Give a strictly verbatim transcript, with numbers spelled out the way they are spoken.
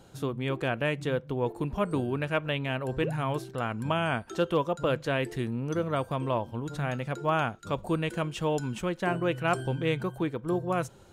ส่วนมีโอกาสได้เจอตัวคุณพ่อดูนะครับในงาน Open House หลานม่าเจ้าตัวก็เปิดใจถึงเรื่องราวความหล่อของลูกชายนะครับว่าขอบคุณในคำชมช่วยจ้างด้วยครับผมเองก็คุยกับลูกว่า